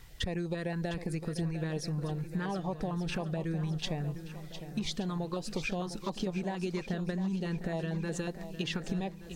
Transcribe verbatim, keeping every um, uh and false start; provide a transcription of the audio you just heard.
S erővel rendelkezik az univerzumban, nála hatalmasabb erő nincsen. Isten a magasztos az, aki a világegyetemben mindent elrendezett, és aki meg